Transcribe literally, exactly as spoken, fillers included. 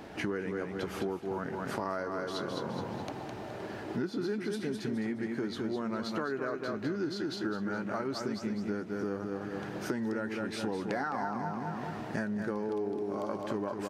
dreading up to four point five or so. This is interesting to me because when I started out to do this experiment, I was thinking that the thing would actually slow down and go up to about